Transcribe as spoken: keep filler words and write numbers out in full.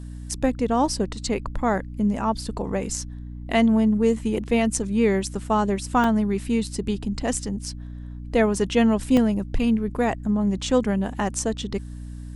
expected also to take part in the obstacle race, and when with the advance of years the fathers finally refused to be contestants, there was a general feeling of pained regret among the children at such a decline.